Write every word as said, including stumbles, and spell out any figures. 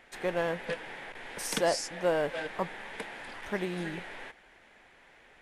It's gonna set the a pretty